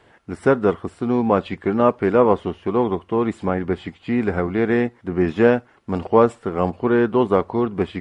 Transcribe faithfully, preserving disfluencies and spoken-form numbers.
Li ser derxistin û maçîkirina pêlava sosyolog Doktor İsmaîl Beşikçî li Hewlêrê dibêje min xwest xemxurê doza Kurd Beşik